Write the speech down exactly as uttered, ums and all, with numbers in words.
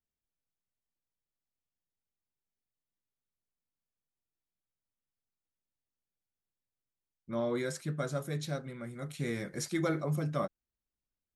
No, obvio, es que pasa fecha, me imagino que es que igual aún faltaba.